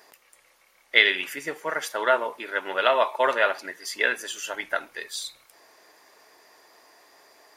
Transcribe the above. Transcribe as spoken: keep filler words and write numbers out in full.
El edificio fue restaurado y remodelado acorde a las necesidades de sus habitantes.